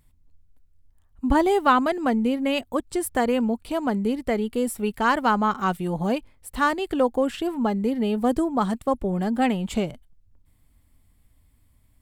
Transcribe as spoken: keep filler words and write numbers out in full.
ભલે વામન મંદિરને ઉચ્ચ સ્તરે મુખ્ય મંદિર તરીકે સ્વીકારવામાં આવ્યું હોય, સ્થાનિક લોકો શિવ મંદિરને વધુ મહત્ત્વપૂર્ણ ગણે છે.